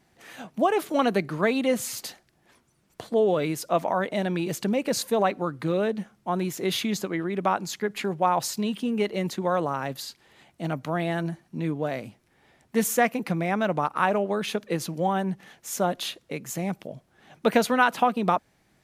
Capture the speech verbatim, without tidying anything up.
What if one of the greatest ploys of our enemy is to make us feel like we're good on these issues that we read about in Scripture while sneaking it into our lives in a brand new way? This second commandment about idol worship is one such example, because we're not talking about